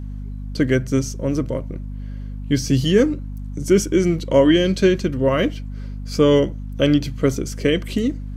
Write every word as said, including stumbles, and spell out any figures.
to get this on the bottom. You see here, this isn't orientated right, so I need to press the escape key